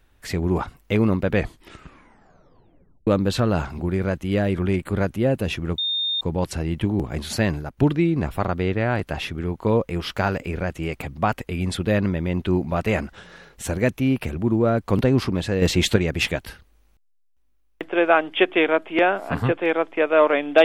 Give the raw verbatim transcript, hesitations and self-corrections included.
Segurua, egunon Pepe. Duan bezala, guri irratia, Irulegiko irratia eta Xubiruko botza ditugu, hain zuzen, Lapurdi, Nafarra Beherea eta Xubiruko Euskal irratiek bat egin zuten mementu batean. Zergatik, helburua, konta iguzu mesedez historia pixkat. Etre da antxete irratia, antxete irratia da orain